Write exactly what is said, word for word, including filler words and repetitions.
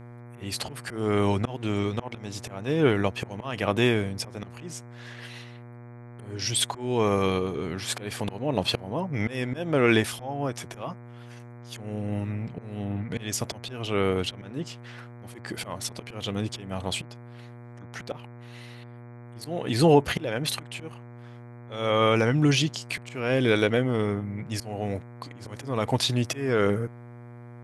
Et il se trouve qu'au nord de au nord de la Méditerranée, heu, l'Empire romain a gardé, heu, une certaine emprise heu, jusqu'au, heu, jusqu'à l'effondrement de l'Empire romain, mais même, heu, les Francs et cetera, qui ont, mmh, ont et les Saint-Empire ge germaniques ont fait que enfin, Saint-Empire germanique qui émerge ensuite, plus tard. Ils ont ils ont repris la même structure, heu, la même logique culturelle, la même, hem, ils ont ils ont été dans la continuité, heu